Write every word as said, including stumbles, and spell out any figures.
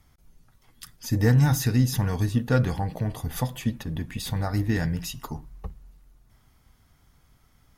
Ces dernières séries sont le résultat de rencontres fortuites depuis son arrivée à Mexico.